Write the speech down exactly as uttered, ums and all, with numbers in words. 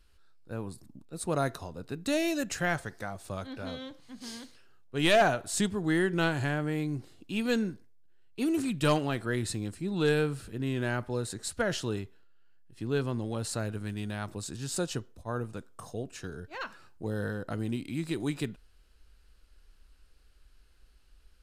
That was that's what I called it. The day the traffic got fucked mm-hmm, up. Mm-hmm. But yeah, super weird not having even even if you don't like racing, if you live in Indianapolis, especially if you live on the west side of Indianapolis, it's just such a part of the culture. Yeah. Where I mean, you, you could we could